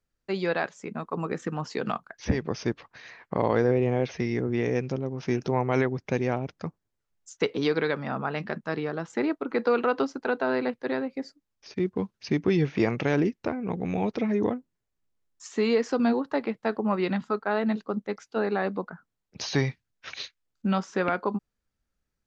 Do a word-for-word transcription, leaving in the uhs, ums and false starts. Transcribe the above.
de llorar, sino como que se emocionó, Sí, ¿cachai? pues sí, pues. Hoy deberían haber seguido viéndola, pues si a tu mamá le gustaría harto. Sí, yo creo que a mi mamá le encantaría la serie porque todo el rato se trata de la historia de Jesús. Sí, pues, sí, pues, y es bien realista, no como otras igual. Sí, eso me gusta que está como bien enfocada en el contexto de la época. Sí, No se va como